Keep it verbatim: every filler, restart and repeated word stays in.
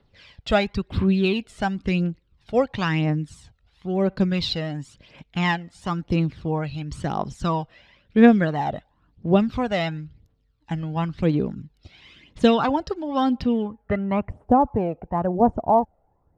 try to create something for clients, for commissions, and something for himself. So remember that, one for them and one for you. So I want to move on to the next topic that was all